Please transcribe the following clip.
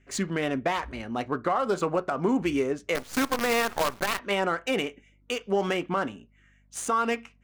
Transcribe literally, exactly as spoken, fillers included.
Superman and Batman. Like, regardless of what the movie is, if Superman or Batman are in it, it will make money. Sonic